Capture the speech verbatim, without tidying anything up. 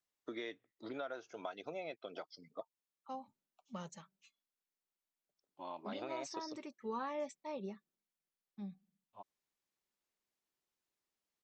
그게 우리나라에서 좀 많이 흥행했던 작품인가? 어, 맞아. 아, 많이 우리나라 흥행했었어. 사람들이 좋아할 스타일이야. 응.